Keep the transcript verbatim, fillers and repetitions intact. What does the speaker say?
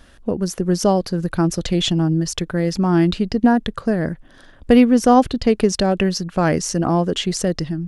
What was the result of the consultation on Mister Gray's mind he did not declare, but he resolved to take his daughter's advice in all that she said to him.